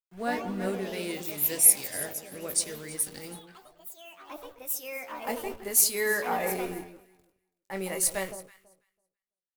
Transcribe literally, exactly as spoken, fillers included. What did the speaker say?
What motivated you this year? What's your reasoning? I think this year I I think this year I I mean I spent